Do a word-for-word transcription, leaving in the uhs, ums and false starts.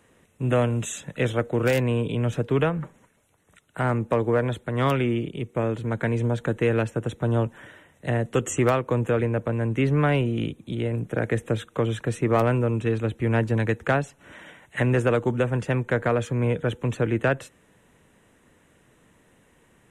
doncs és recurrent i, i no s'atura eh, pel govern espanyol i, i pels mecanismes que té l'estat espanyol. Eh, tot s'hi val contra l'independentisme i, i entre aquestes coses que s'hi valen doncs és l'espionatge en aquest cas. Hem, des de la CUP defensem que cal assumir responsabilitats